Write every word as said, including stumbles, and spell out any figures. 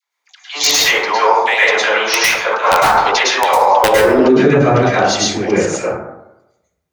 In seguito Benjamin fu preparato e gettò per un doveva fabbricarsi sicurezza.